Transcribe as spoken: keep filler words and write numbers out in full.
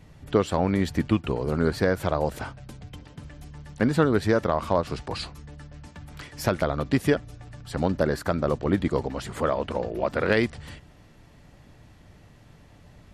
a un instituto de la Universidad de Zaragoza. En esa universidad trabajaba su esposo. Salta la noticia, se monta el escándalo político como si fuera otro Watergate.